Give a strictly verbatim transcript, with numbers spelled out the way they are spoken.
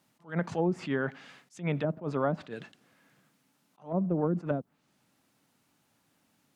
We're going to close here singing Death Was Arrested. I love the words of that.